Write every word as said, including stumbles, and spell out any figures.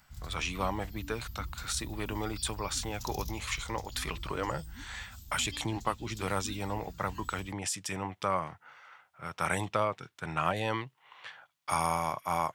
zažíváme v bytech, tak si uvědomili, co vlastně jako od nich všechno odfiltrujeme a že k ním pak už dorazí jenom opravdu každý měsíc jenom ta, ta renta, ten nájem a, a